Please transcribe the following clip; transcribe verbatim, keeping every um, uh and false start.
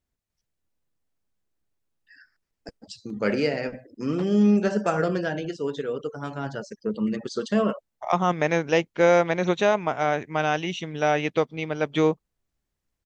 अच्छा, बढ़िया है। हम्म, वैसे पहाड़ों में जाने की सोच रहे हो तो कहाँ कहाँ जा सकते हो, तुमने कुछ सोचा है और? हाँ मैंने लाइक मैंने सोचा म, अ, मनाली शिमला, ये तो अपनी मतलब जो